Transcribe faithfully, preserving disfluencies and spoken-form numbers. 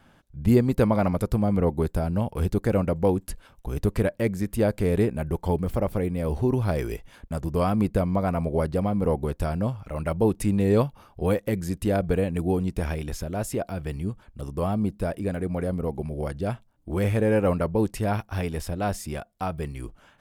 Thiĩ mita magana matatũ ma mĩrongo ĩtano ũhĩtũke roundabout kũhĩtũkĩra exit ya kerĩ na ndũkaume barabara-inĩ ya Uhuru Highway, na thutha wa mita magana mũgwanja ma mĩrongo ĩtano roundabout-inĩ ĩyo woe exit ya mbere nĩguo ũnyite Haile Selassie Avenue, na thutha wa mita igana rĩmwe rĩa mĩrongo mũgwanja weherere roundabout ya Haile Selassie Avenue.